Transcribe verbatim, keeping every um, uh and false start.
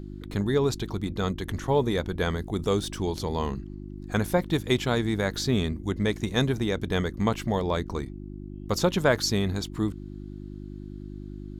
can realistically be done to control the epidemic with those tools alone. An effective H I V vaccine would make the end of the epidemic much more likely, but such a vaccine has proved